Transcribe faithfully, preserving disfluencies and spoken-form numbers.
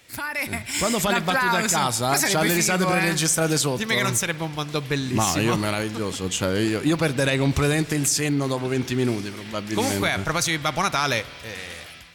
Fare quando fa le battute a casa c'ha le risate figo, preregistrate eh. sotto. Dimmi che non sarebbe un mondo bellissimo. No, io meraviglioso, cioè io, io perderei completamente il senno dopo venti minuti probabilmente. Comunque a proposito di Babbo Natale, eh,